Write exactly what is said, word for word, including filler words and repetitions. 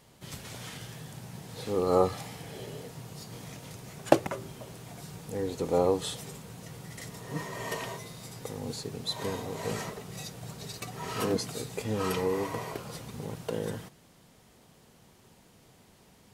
So, uh, there's the valves. I want to see them spin a little bit. There's the cam lobe right there.